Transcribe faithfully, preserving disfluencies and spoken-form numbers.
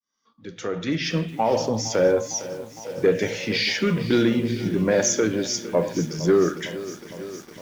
The tradition also says that he should believe the messages of the desert.